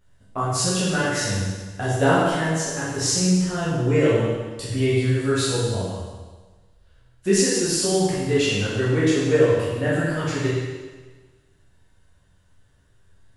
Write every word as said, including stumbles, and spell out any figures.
On such a maxim, as thou canst at the same time will to be a universal law. This is the sole condition under which a will can never contradict